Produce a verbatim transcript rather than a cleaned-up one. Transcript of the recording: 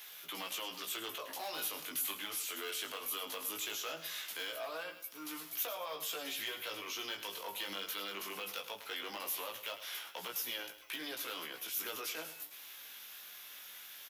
tłumaczą, dlaczego to one są w tym studiu, z czego ja się bardzo, bardzo cieszę, ale cała część wielka drużyny pod okiem trenerów Roberta Popka i Romana Solarka obecnie pilnie trenuje. Coś zgadza się?